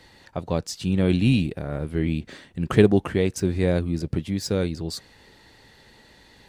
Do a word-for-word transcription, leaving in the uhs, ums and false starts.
I've got Gino Lee, a very incredible creative here, who's a producer. He's also